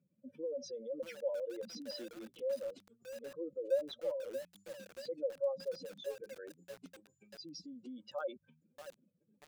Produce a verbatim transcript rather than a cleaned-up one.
Influencing image quality of C C D cameras include the lens quality, signal processing circuitry, C C D type,